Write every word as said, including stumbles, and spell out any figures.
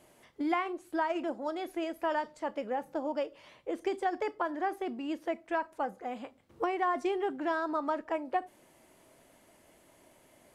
Landslide होने से सड़क क्षतिग्रस्त हो गई। इसके चलते पंद्रह से बीस ट्रक फंस गए हैं। वहीं राजेंद्र ग्राम अमरकंटक